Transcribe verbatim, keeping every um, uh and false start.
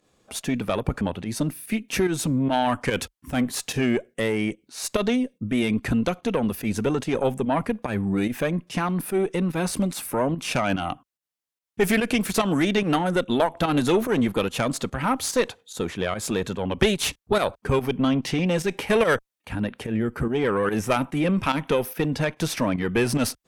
to develop a commodities and futures market, thanks to a study being conducted on the feasibility of the market by Ruifeng Tianfu Investments from China. If you're looking for some reading now that lockdown is over and you've got a chance to perhaps sit socially isolated on a beach, well, COVID nineteen is a killer. Can it kill your career, or is that the impact of fintech destroying your business?